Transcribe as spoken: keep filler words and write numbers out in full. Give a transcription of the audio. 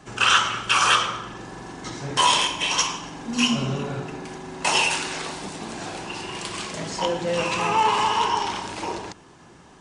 They're so dirty.